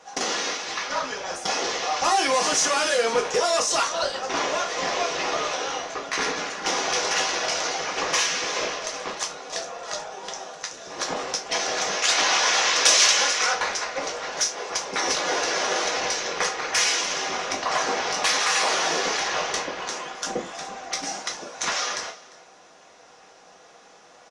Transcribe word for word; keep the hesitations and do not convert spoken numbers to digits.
ايوه خشوا عليهم انت هذا صح.